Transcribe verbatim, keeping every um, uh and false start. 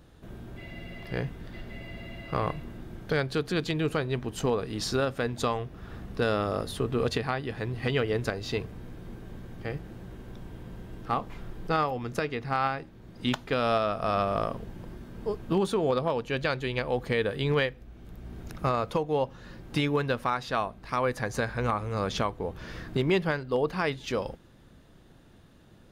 OK， 好，对，就这个进度算已经不错了，以十二分钟的速度，而且它也很很有延展性。OK， 好，那我们再给它一个呃，如果是我的话，我觉得这样就应该 OK 了，因为呃，透过低温的发酵，它会产生很好很好的效果。你面团揉太久。